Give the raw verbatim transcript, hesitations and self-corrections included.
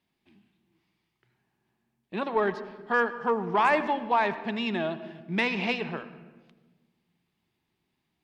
In other words, her, her rival wife, Peninnah, may hate her.